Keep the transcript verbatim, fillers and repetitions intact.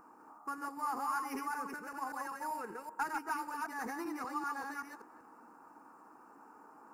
صلى الله عليه وسلم وهو يقول: أنا دعوى الجاهلية وأنا